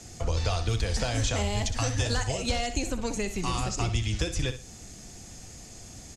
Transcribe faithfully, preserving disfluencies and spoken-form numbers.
Bă, da, du-te, stai așa. Deci, la, e atins un punct sensibil, să știi. Abilitățile